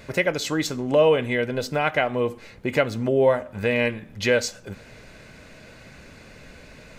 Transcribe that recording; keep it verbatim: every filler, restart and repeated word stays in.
We take out the Cerise low in here, then this knockout move becomes more than just